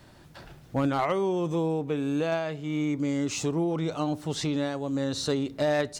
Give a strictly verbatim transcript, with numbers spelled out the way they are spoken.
ونعوذ بالله من شرور أنفسنا ومن سيئات